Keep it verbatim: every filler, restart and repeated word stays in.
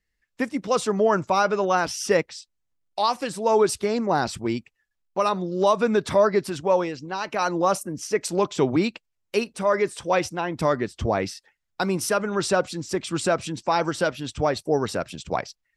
fifty plus or more in five of the last six. Off his lowest game last week, but I'm loving the targets as well. He has not gotten less than six looks a week. Eight targets twice, nine targets twice. I mean, seven receptions, six receptions, five receptions twice, four receptions twice.